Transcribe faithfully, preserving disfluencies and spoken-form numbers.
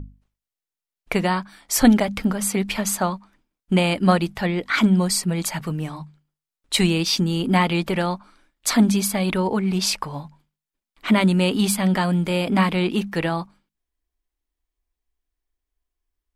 그가 손 같은 것을 펴서 내 머리털 한 모숨을 잡으며 주의 신이 나를 들어 천지 사이로 올리시고 하나님의 이상 가운데 나를 이끌어